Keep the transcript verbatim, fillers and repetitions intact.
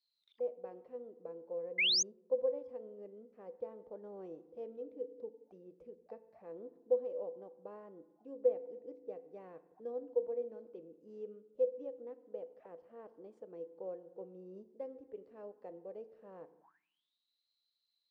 และบางครั้งบางกรณีก็บ่ได้ทั้งเงินค่าจ้างพอน้อยแถมยังถูกทุบตีถูกกักขังบ่ให้ออกนอกบ้านอยู่แบบอึดๆอยากๆนอนก็บ่ได้นอนเต็มอิ่มเฮ็ดเวียกหนักแบบขาดทาสในสมัยก่อนก็มีดังที่เป็นข่าวกันบ่ได้ขาด